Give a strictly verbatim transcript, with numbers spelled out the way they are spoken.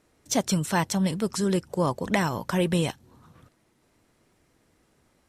chặt trừng phạt trong lĩnh vực du lịch của quốc đảo Caribe ạ?